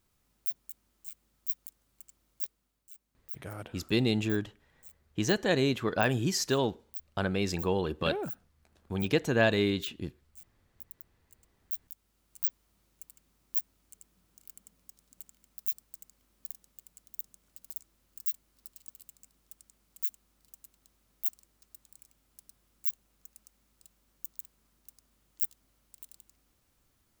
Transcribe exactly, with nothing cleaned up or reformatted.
God. He's been injured. He's at that age where, I mean, he's still an amazing goalie, but yeah. when you get to that age... It...